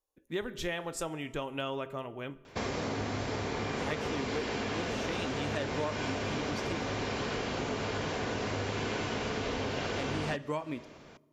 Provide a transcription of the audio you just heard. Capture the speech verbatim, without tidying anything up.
You ever jam with someone you don't know, like on a whim? Actually, with, with Shane, he had brought me. He was taking, and he had brought me